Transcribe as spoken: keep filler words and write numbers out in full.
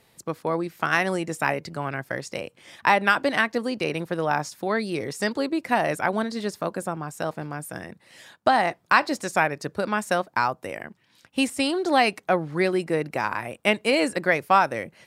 before we finally decided to go on our first date. I had not been actively dating for the last four years simply because I wanted to just focus on myself and my son. But I just decided to put myself out there. He seemed like a really good guy and is a great father.